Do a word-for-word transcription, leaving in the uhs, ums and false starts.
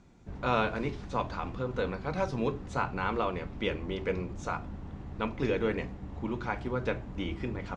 เอ่ออันนี้สอบถามเพิ่มเติมนะครับถ้าสมมุติสระน้ำเราเนี่ยเปลี่ยนมีเป็นสระน้ำเกลือด้วยเนี่ยคุณลูกค้าคิดว่าจะดีขึ้นไหมครับ